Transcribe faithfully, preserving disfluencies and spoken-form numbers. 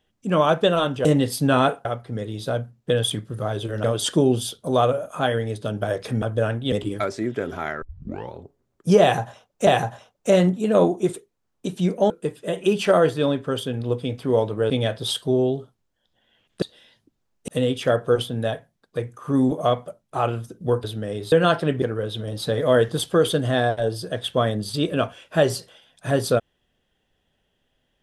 You know, I've been on, and it's not job committees. I've been a supervisor, and I know schools, a lot of hiring is done by a committee. I've been on committee. Oh, so you've done hiring role. Yeah, yeah. And you know, if if you own, if H R is the only person looking through all the looking at the school, an H R person that like grew up out of work resumes, they're not going to be at a resume and say, all right, this person has X, Y, and Z, you know, has has uh,